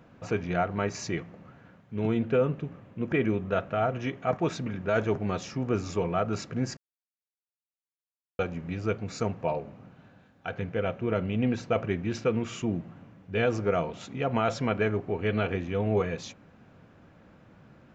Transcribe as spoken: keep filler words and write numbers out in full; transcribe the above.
massa de ar mais seco. No entanto, no período da tarde, há possibilidade de algumas chuvas isoladas, principalmente da divisa com São Paulo. A temperatura mínima está prevista no sul, dez graus, e a máxima deve ocorrer na região oeste.